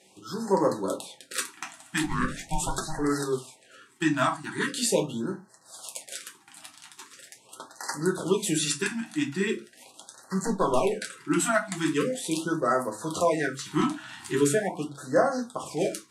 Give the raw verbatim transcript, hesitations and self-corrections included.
J'ouvre ma boîte. On sortir le peinard, il n'y a rien qui s'abîme. J'ai trouvé que ce système était plutôt pas mal. Le seul inconvénient, c'est que bah, bah, faut travailler un petit peu et faut faire un peu de pliage parfois.